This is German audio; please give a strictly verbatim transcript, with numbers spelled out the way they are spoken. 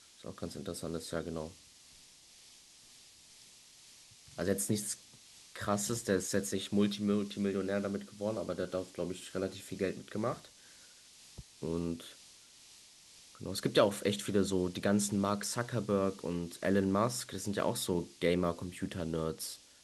Ist auch ganz interessant, ist ja genau. Also jetzt nichts Krasses, der ist jetzt nicht Multi Multimillionär damit geworden, aber der hat auch, glaube ich, relativ viel Geld mitgemacht. Und genau, es gibt ja auch echt viele so, die ganzen Mark Zuckerberg und Elon Musk, das sind ja auch so Gamer-Computer-Nerds.